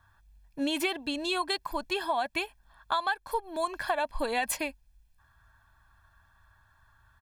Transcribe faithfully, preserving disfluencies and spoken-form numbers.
নিজের বিনিয়োগে ক্ষতি হওয়াতে আমার খুব মন খারাপ হয়ে আছে।